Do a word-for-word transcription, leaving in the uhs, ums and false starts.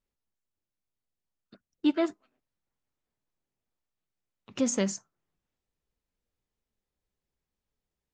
Y ves, ¿qué es eso?